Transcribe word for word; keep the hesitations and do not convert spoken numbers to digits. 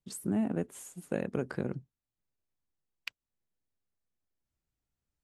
Evet, size bırakıyorum.